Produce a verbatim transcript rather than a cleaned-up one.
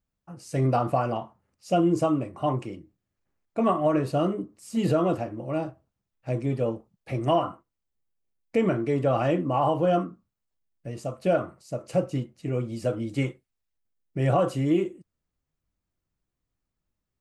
聖誕快樂，身心靈康健。今日我哋想思想嘅題目咧，係叫做平安。經文記載喺馬可福音第十章十七節至到二十二節。未開始